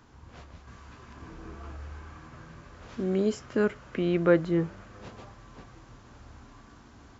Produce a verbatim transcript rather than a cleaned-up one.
мистер пибоди